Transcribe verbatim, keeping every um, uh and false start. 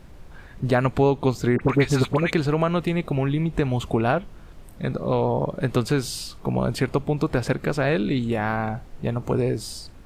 ya no puedo construir, porque se supone que el ser humano tiene como un límite muscular, en, o, entonces como en cierto punto te acercas a él y ya, ya no puedes